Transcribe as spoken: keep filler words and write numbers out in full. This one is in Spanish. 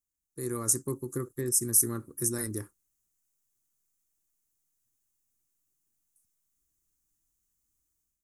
pero hace poco creo que, si no estoy mal, es la India.